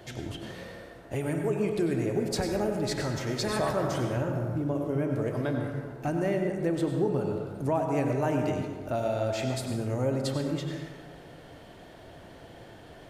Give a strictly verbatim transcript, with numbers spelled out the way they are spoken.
And he went, what are you doing here? We've taken over this country. It's our country now. You might remember it. I remember it. And then there was a woman right at the end, a lady. Uh, she must have been in her early twenties.